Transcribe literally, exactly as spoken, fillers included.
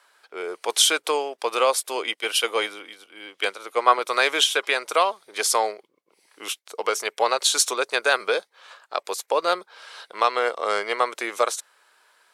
podszytu, podrostu i pierwszego piętra, tylko mamy to najwyższe piętro, gdzie są już obecnie ponad trzystuletnie dęby, a pod spodem mamy, nie mamy tej warstwy